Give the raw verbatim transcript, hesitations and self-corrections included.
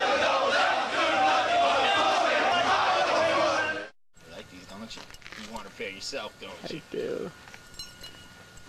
You like these, don't you? You want a pair yourself, don't you? I do.